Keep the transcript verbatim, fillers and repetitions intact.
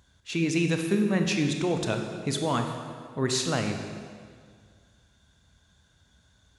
She is either Fu Manchu's daughter, his wife, or his slave.